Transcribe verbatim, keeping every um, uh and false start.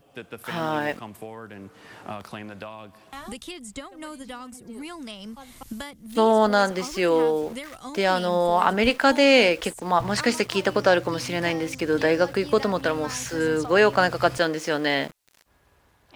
that the family uh, will come forward and uh, claim the dog. The kids don't know the dog's real name, but そうなんですよ。で、あのアメリカで結構まあもしかして聞いたことあるかもしれないんですけど、大学行こうと思ったらもうすごいお金かかっちゃうんですよね。